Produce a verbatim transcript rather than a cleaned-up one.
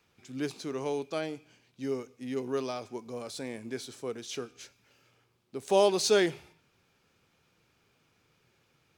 If you listen to the whole thing, you'll, you'll realize what God's saying. This is for the church. The Father say,